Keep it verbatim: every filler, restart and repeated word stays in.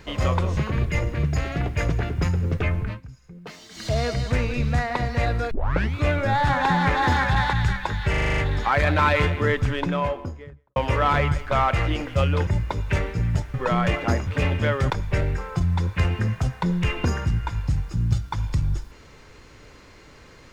Every man ever I and I, brethren, now get some right, cause things don't look bright. I feel very.